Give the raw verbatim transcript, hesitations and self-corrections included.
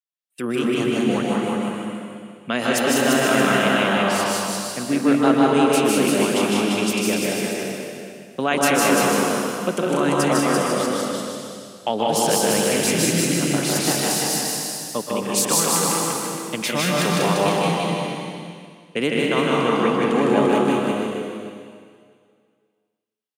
Three in the morning. My husband and I are my and we were up way too late watching movies together. The lights are on, but the blinds are closed. All of a sudden, I hear something up our steps, opening the store and trying to walk in. They didn't knock on the ring doorbell.